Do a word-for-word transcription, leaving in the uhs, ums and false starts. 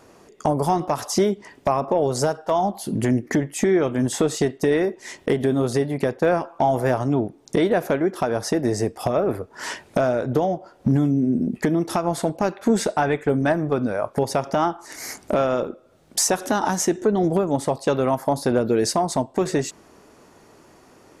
en grande partie par rapport aux attentes d'une culture, d'une société et de nos éducateurs envers nous. Et il a fallu traverser des épreuves euh, dont nous, que nous ne traversons pas tous avec le même bonheur. Pour certains, euh, certains assez peu nombreux vont sortir de l'enfance et de l'adolescence en possession